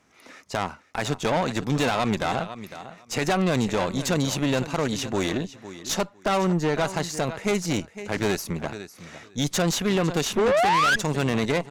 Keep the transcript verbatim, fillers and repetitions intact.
자, 아셨죠? 이제 문제 나갑니다. 재작년이죠. 이천이십일년 팔월 이십오일 셧다운제가 사실상 폐지 발표됐습니다. 이천십일년부터 십육 세 미만의 청소년에게